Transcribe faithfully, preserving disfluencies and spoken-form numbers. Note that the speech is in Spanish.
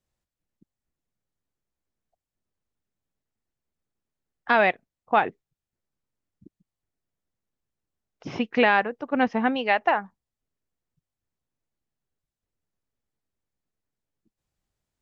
A ver, ¿cuál? Sí, claro, tú conoces a mi gata.